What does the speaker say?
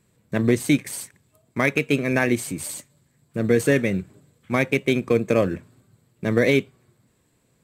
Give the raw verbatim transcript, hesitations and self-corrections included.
Number six, marketing analysis. Number seven, marketing control. Number eight,